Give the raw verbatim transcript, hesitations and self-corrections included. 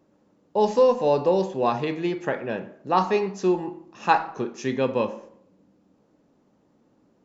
also for those who are heavily pregnant laughing too hard could trigger birth